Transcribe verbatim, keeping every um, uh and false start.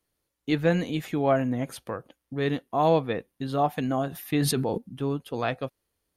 Even if you are an expert, reading all of it is often not feasible due to lack of time.